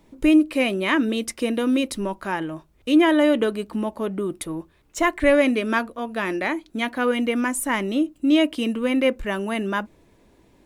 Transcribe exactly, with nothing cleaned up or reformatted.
Piny Kenya mit kendo mit mokalo. Inyalo yudo gik moko duto. Chakre wende mag oganda nyaka wende masani nie kind wende prang'wen ma